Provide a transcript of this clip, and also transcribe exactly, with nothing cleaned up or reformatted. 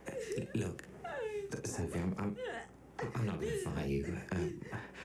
Look, Sophie, I'm, I'm, I'm not going to fire you. Um,